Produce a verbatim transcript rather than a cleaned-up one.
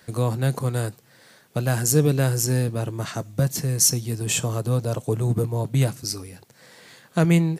نگاه نکند و لحظه به لحظه بر محبت سید الشهدا در قلوب ما بیفزاید. همین